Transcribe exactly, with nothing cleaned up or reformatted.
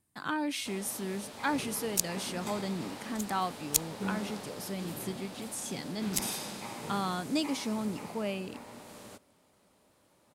二十岁二十岁的时候的你看到，比如二十九岁你辞职之前的你，呃，那个时候你会